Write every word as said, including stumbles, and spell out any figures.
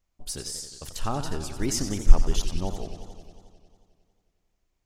Synopsis of Tata's recently published novel.